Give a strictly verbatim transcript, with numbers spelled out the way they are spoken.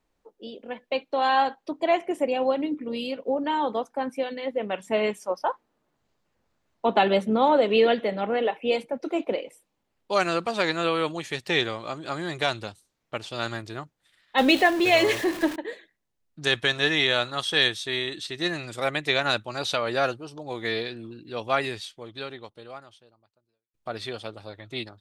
Y respecto a, ¿tú crees que sería bueno incluir una o dos canciones de Mercedes Sosa? O tal vez no, debido al tenor de la fiesta. ¿Tú qué crees? Bueno, lo que pasa es que no lo veo muy fiestero. A mí, a mí me encanta, personalmente, ¿no? A mí también. Pero dependería, no sé, si, si tienen realmente ganas de ponerse a bailar. Yo supongo que el- los bailes folclóricos peruanos eran bastante parecidos a los argentinos.